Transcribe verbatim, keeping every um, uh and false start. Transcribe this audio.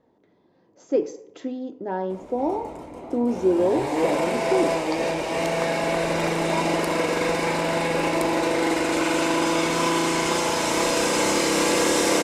six three nine four two zero seven two.